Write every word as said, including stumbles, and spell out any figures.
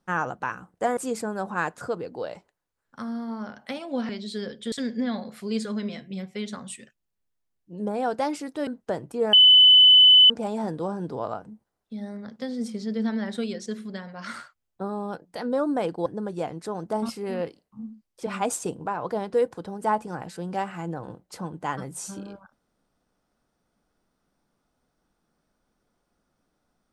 大了吧，但是计生的话特别贵。啊，哎，我还就是就是那种福利社会免免费上学。没有，但是对本地人便宜很多很多了。天呐，但是其实对他们来说也是负担吧。嗯，但没有美国那么严重，但是嗯，就还行吧。我感觉对于普通家庭来说，应该还能承担得起。